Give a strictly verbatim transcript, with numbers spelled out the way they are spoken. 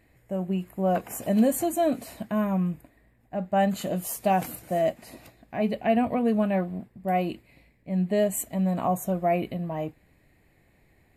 the week looks. And this isn't um, a bunch of stuff that I, I don't really want to write in this and then also write in my